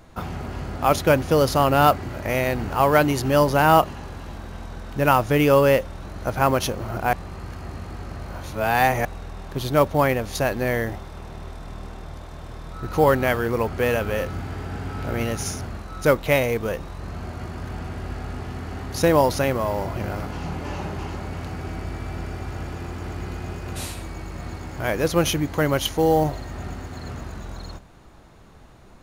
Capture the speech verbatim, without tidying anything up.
I'll just go ahead and fill this on up, and I'll run these mills out. Then I'll video it of how much I, because there's no point of sitting there recording every little bit of it. I mean, it's it's okay, but same old, same old, you know. Alright, this one should be pretty much full.